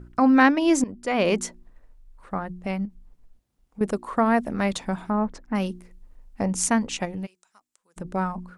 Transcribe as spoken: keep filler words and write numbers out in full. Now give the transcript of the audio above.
"Oh, Mammy isn't dead," cried Ben, with a cry that made her heart ache and Sancho leap up with a bark.